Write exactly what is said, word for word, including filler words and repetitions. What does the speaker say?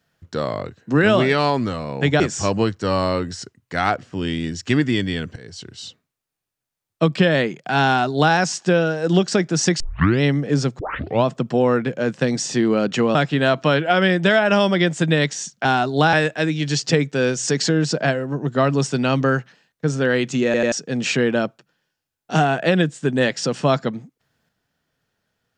dog. Really? And we all know they got public dogs, got fleas. Give me the Indiana Pacers. Okay. Uh, last, uh, it looks like the sixth game is of off the board uh, thanks to uh, Joel fucking up. But I mean, they're at home against the Knicks. Uh, la- I think you just take the Sixers uh, regardless the number because they're A T S and straight up. Uh, and it's the Knicks, so fuck them.